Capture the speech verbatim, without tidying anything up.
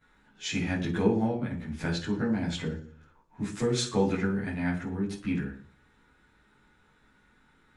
She had to go home and confess to her master, who first scolded her and afterwards beat her.